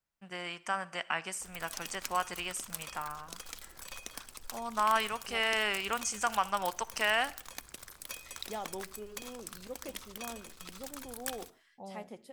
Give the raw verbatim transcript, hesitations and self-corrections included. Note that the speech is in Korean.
네, 일단은 네, 알겠습니다. 결제 도와드리겠습니다. 어, 나 야, 이렇게 이런 진상 만나면 어떡해? 야, 너 그래도 이렇게 그냥 이 정도로 잘 어, 대처